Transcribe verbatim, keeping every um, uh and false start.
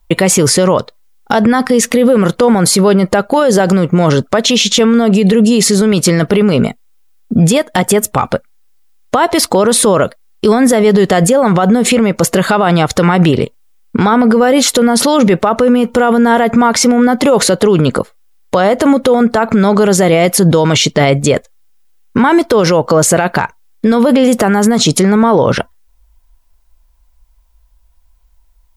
прикосился рот. Однако и с кривым ртом он сегодня такое загнуть может, почище, чем многие другие с изумительно прямыми. Дед – отец папы. Папе скоро сорок, и он заведует отделом в одной фирме по страхованию автомобилей. Мама говорит, что на службе папа имеет право наорать максимум на трех сотрудников. Поэтому-то он так много разоряется дома, считает дед. Маме тоже около сорока, но выглядит она значительно моложе.